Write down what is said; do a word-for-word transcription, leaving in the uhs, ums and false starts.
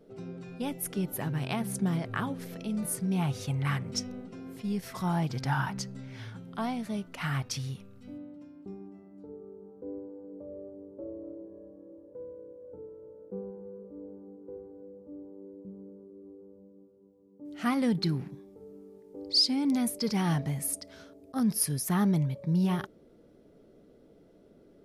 Jetzt geht's aber erstmal auf ins Märchenland. Viel Freude dort. Eure Kathi. Hallo du. Schön, dass du da bist und zusammen mit mir